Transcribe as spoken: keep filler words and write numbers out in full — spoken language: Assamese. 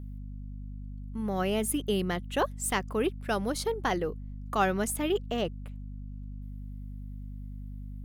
মই আজি এইমাত্ৰ চাকৰিত প্ৰমোশ্যন পালোঁ। কৰ্মচাৰী এক